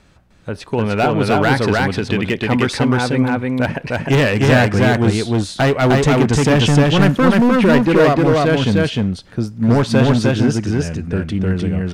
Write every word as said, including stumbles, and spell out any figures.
That's cool. That's now, cool. That was a Raxus. Did it get cumbersome having, having that? that? Yeah, exactly. Yeah, exactly. It was. It was I, I would I, take, I would it, to take session. it to session. When I first when moved here, I did a lot more sessions because more sessions existed thirteen years ago.